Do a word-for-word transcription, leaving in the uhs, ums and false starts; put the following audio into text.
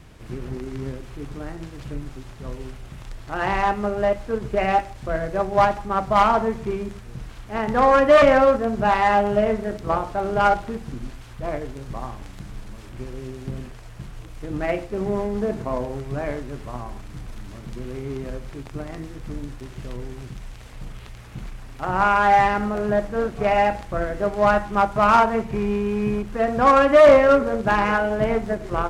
Here's the land of things show. I am a little shepherd to watch my father's sheep, and o'er the hills and valleys the flock I love to see. There's a balm of Gilead to make the wounded whole. There's a balm of Gilead to cleanse the sinful soul. I am a little shepherd to watch my father's sheep, and o'er the hills and valleys the flock